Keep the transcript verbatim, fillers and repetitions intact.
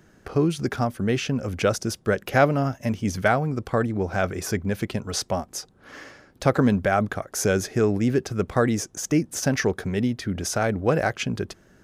Opposed the confirmation of Justice Brett Kavanaugh, and he's vowing the party will have a significant response. Tuckerman Babcock says he'll leave it to the party's state central committee to decide what action to take.